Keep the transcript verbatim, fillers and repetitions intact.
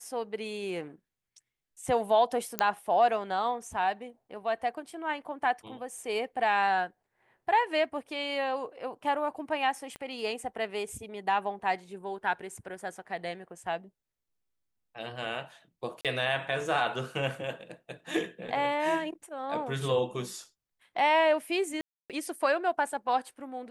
sobre se eu volto a estudar fora ou não, sabe? Eu vou até continuar em contato com Hum. você pra, pra ver, porque eu, eu quero acompanhar a sua experiência pra ver se me dá vontade de voltar pra esse processo acadêmico, sabe? Aham. Porque, né, é pesado. É, É então, pros tipo, loucos. é, eu fiz isso. Isso foi o meu passaporte pro mundo